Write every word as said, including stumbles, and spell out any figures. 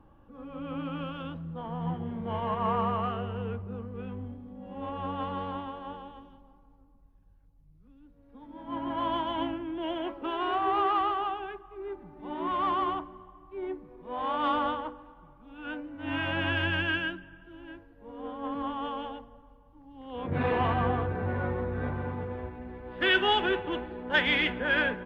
Che dove tu stai te